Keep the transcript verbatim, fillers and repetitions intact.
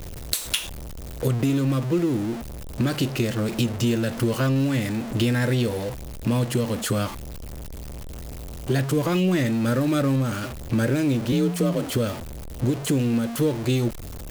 Odilo ma blue ma kiketo i dye latuko angwen gin aryo ma ocwak ocwak. Latuko angwen ma rom aroma ma rangigi ocwak ocwak gucung ma twokgi